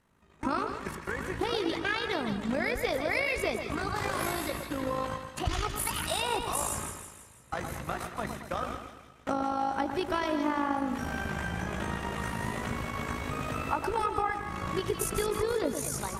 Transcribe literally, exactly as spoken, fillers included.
Huh? Hey, the item! Where is it? Where is it? No, I don't lose it, Tool. It's... I smashed my gun. Uh, I think I have... Oh, come on, Bart. We can still do this. My